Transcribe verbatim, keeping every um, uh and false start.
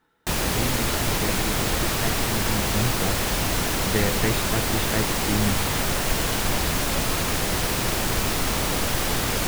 Der Rechtsstaatlichkeit dienen.